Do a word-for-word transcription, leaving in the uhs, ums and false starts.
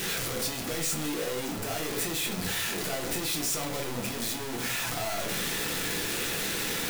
but she's basically a dietitian. A dietitian is somebody who gives you uh,